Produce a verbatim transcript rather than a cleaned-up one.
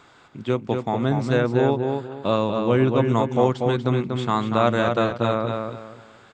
जो परफॉर्मेंस है वो वर्ल्ड कप नॉकआउट्स में एकदम शानदार रहता था।